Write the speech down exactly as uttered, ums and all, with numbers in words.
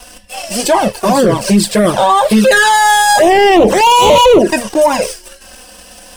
He's drunk. Oh, he's drunk. Oh, he's... no! Oh! Oh! Good boy.